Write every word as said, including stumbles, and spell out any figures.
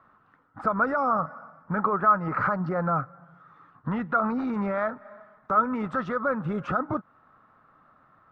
怎么样能够让你看见呢？你等一年，等你这些问题全部